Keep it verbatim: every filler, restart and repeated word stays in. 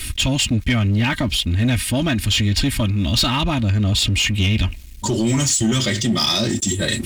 Torsten Bjørn Jacobsen. Han er formand for Psykiatrifonden, og så arbejder han også som psykiater. Corona fylder rigtig meget i de her